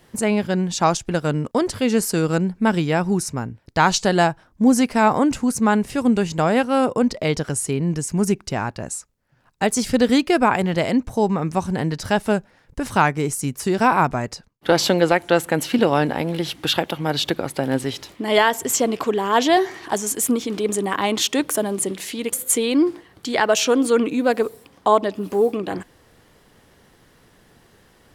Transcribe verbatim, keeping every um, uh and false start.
Sängerin, Schauspielerin und Regisseurin Maria Husmann. Darsteller, Musiker und Husmann führen durch neuere und ältere Szenen des Musiktheaters. Als ich Friederike bei einer der Endproben am Wochenende treffe, befrage ich sie zu ihrer Arbeit. Du hast schon gesagt, du hast ganz viele Rollen. Eigentlich beschreib doch mal das Stück aus deiner Sicht. Naja, es ist ja eine Collage. Also es ist nicht in dem Sinne ein Stück, sondern es sind viele Szenen, die aber schon so einen übergeordneten Bogen dann haben.